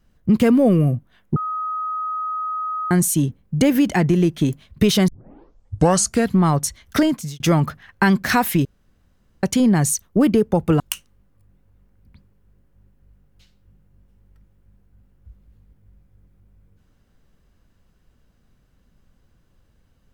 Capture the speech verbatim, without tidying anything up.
Nkem Owoh, Nancy, David Adeleke, Patience Skirt Mouth, Clint the Drunk, and Kaffee entertainers wey dey popular.